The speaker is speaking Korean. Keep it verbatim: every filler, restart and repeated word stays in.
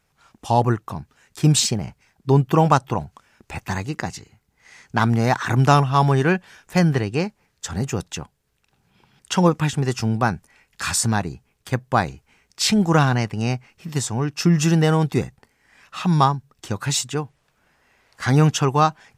버블껌, 김씨네, 논두렁밭두렁, 배따라기까지 남녀의 아름다운 하모니를 팬들에게 전해주었죠. 천구백팔십 년대 중반 가스마리, 갯바위, 친구라 하네 등의 히트송을 줄줄이 내놓은 듀엣 한마음 기억하시죠? 강영철과